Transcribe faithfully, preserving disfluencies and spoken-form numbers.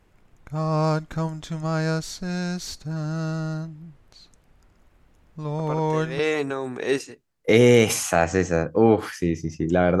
God, come to my assistance. Lord. Parte Venom, ese. Esas, esas. Uf, sí, sí, sí. La verdad.